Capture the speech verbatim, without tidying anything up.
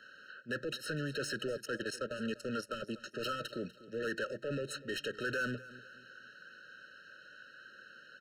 Nepodceňujte situace, kdy se vám něco nezdá být v pořádku. Volejte o pomoc, běžte k lidem.